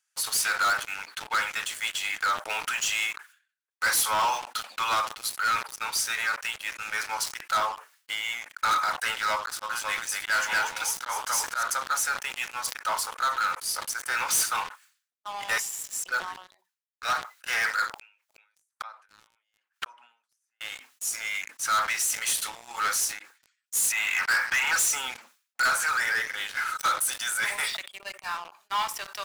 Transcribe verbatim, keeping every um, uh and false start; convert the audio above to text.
sociedade muito ainda dividida, a ponto de o pessoal do lado dos brancos não serem atendidos no mesmo hospital e atende lá o pessoal dos negros e viajam para outra cidade só para ser atendido no hospital só para brancos, só para vocês terem noção. Nossa, e aí, ela quebra com, com esse padrão e todo mundo se, se, sabe, se mistura, se, se é bem assim, brasileira a igreja, pode-se dizer. Poxa, que legal. Nossa, eu tô